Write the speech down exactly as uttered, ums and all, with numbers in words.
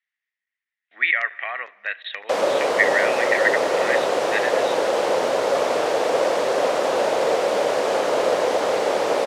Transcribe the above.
We are part of that soul, so we rarely recognize that it is.